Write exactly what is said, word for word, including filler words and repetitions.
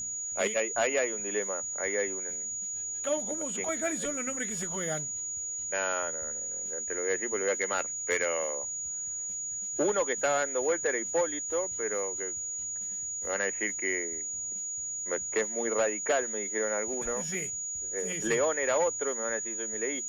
Ahí, ahí, ahí hay un dilema, ahí hay un... ¿Cómo, cómo, ¿Cuáles son los nombres que se juegan? No, no, no, no, te lo voy a decir porque lo voy a quemar, pero... Uno que está dando vuelta era Hipólito, pero que me van a decir que, que es muy radical, me dijeron algunos. Sí, eh, sí, León sí. Era otro, me van a decir soy mileísta.